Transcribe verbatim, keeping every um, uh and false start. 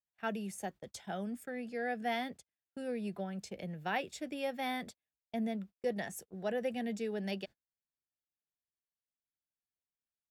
How do you set the tone for your event? Who are you going to invite to the event? And then, goodness, what are they going to do when they get